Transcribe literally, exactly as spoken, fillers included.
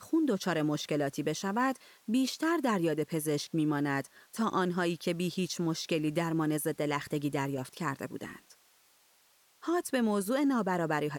خون دچار مشکلاتی بشود، بیشتر در یاد پزشک میماند تا آنهایی که بی هیچ مشکلی درمان ضد لختگی دریافت کرده بودند. هات به موضوع نابرابری‌های